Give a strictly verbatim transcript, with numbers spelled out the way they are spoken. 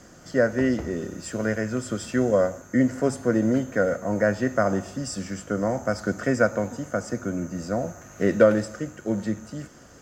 qui avait sur les réseaux sociaux une fausse polémique engagée par les fils justement parce que très attentifs à ce que nous disons et dans le strict objectif